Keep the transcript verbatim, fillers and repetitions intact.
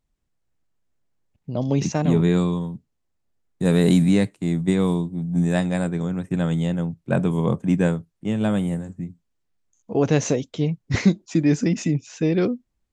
No muy Es que yo sano. veo, ya ve, hay días que veo, me dan ganas de comerme así en la mañana un plato de papas fritas, bien en la mañana, así. Otra, ¿sabes qué? Si te soy sincero.